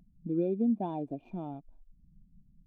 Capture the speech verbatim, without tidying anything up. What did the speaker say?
The raven's eyes are sharp.